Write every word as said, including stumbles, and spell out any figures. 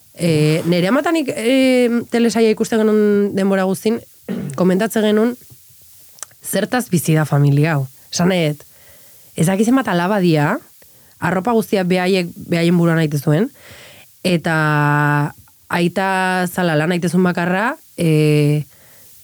E, nere amatanik e, telesaia ikusten genuen denbora guztin, komentatzen genuen, zertaz bizi da familia hau. Sanet, ezakizen bat alaba dia, arropa guztia behaiek, behaien buruan aite zuen, eta aita zala lan aite zuen bakarra, e,